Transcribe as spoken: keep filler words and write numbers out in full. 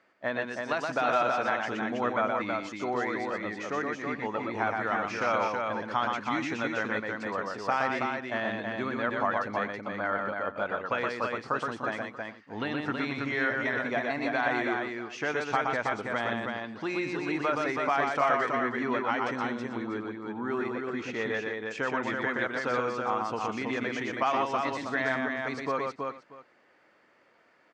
And it's, and it's less about us and actually more about the stories of the extraordinary people that we have here on the show and the contribution that they're making to our society and doing their part to make America a better place. I'd like to personally thank Lynn for being here. Again, if you got any value, share this podcast with a friend. Please leave us a five-star rating review on iTunes. We would really appreciate it. Share one of your favorite episodes on social media. Make sure you follow us on Instagram, Facebook.